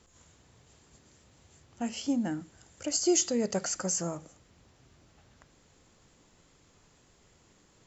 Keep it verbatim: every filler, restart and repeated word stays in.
афина прости что я так сказал